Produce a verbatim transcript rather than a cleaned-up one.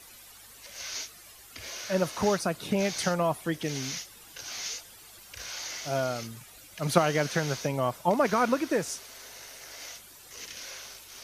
And of course, I can't turn off freaking... Um, I'm sorry, I gotta turn the thing off. Oh my god, look at this!